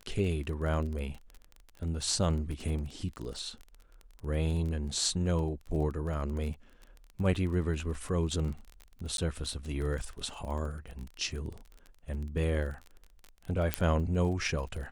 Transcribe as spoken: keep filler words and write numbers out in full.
decayed around me, and the sun became heatless. Rain and snow poured around me. Mighty rivers were frozen. The surface of the earth was hard and chill and bare, and I found no shelter.